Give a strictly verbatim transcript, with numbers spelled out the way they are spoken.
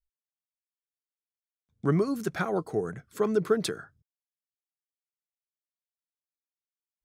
Remove the power cord from the printer.